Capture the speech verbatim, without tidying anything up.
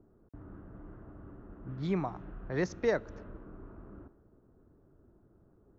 Дима, респект.